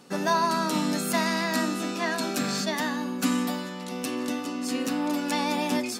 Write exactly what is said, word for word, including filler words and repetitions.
along the sands and county shells. Too many